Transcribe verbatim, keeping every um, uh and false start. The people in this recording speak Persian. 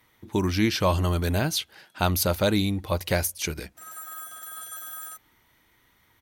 پروژه شاهنامه به نثر همسفر این پادکست شده.